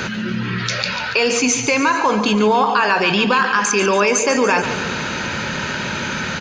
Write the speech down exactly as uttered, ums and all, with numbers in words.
El sistema continuó a la deriva hacia el oeste durante